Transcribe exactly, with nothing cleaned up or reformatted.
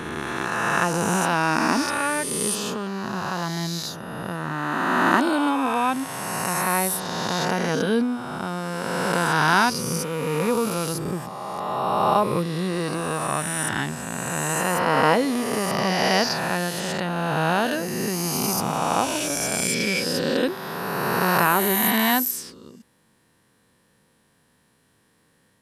angenommen worden. Das heißt, da sind jetzt